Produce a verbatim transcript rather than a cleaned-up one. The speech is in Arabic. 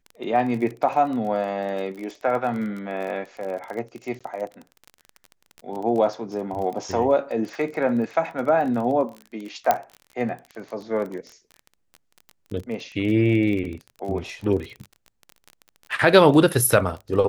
يعني بيتطحن وبيستخدم آه، في حاجات كتير في حياتنا، وهو اسود زي ما هو. بس اوكي. هو الفكرة من الفحم بقى ان هو بيشتعل هنا في الفزورة دي بس. ماشي، اوكي قول. ماشي دوري. حاجة موجودة في السماء ولو